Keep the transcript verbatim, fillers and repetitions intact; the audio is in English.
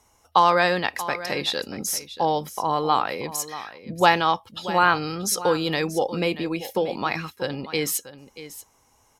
our own expectations, our own expectations of our lives, of our lives when our plans, when our plans or, you know, what maybe you know, we what thought might happen, thought might is, happen is